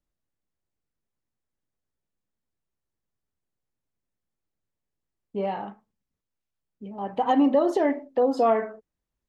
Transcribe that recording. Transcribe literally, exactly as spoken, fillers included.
Yeah. Yeah, th- I mean, those are, those are